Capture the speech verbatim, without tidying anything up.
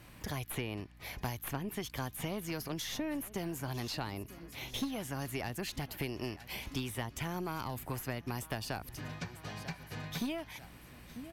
dreizehn. Bei zwanzig Grad Celsius und schönstem Sonnenschein. Hier soll sie also stattfinden, die Saitama Aufgussweltmeisterschaft. Hier